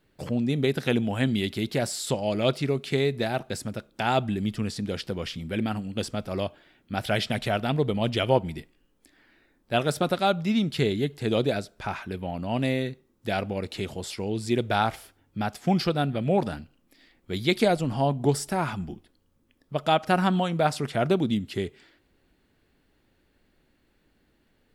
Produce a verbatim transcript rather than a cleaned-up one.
خوندیم بیت خیلی مهمیه که یکی از سوالاتی رو که در قسمت قبل میتونستیم داشته باشیم ولی من اون قسمت حالا مطرحش نکردم رو به ما جواب میده. در قسمت قبل دیدیم که یک تعدادی از پهلوانان دربار کیخسرو زیر برف مدفون شدن و مردن و یکی از اونها گستهم بود و قبلتر هم ما این بحث رو کرده بودیم که